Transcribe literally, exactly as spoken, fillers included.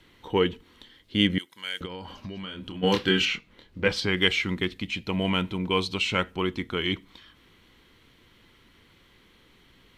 hogy hívjuk meg a Momentumot, és beszélgessünk egy kicsit a Momentum gazdaságpolitikai